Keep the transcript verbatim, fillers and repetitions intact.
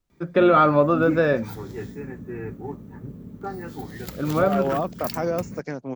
نتكلم على الموضوع ده تاني. المهم هو اكتر حاجه يا اسطى كانت